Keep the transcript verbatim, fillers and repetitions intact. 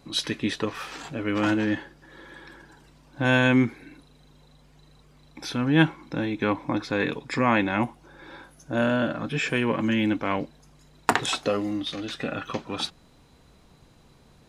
sticky stuff everywhere, do you? Um, so yeah, there you go. Like I say, it'll dry now. Uh, I'll just show you what I mean about the stones. I'll just get a couple of